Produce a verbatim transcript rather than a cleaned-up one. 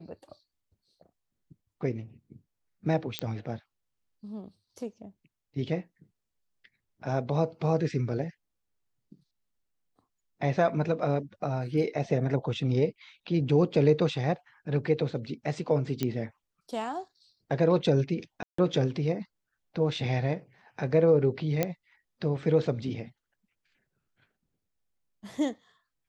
बताओ। कोई नहीं, मैं पूछता हूँ इस बार। हम्म ठीक है। ठीक है। आ, बहुत बहुत ही सिंपल है। ऐसा मतलब आ, आ, ये ऐसे है, मतलब क्वेश्चन ये कि जो चले तो शहर, रुके तो सब्जी, ऐसी कौन सी चीज है? क्या? अगर वो चलती अगर वो चलती है तो वो शहर है, अगर वो रुकी है तो फिर वो सब्जी है।